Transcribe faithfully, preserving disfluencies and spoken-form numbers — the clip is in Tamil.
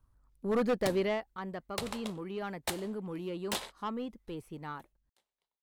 உருது தவிர அந்தப் பகுதியின் மொழியான தெலுங்கு மொழியையும் ஹமீத் பேசினார்.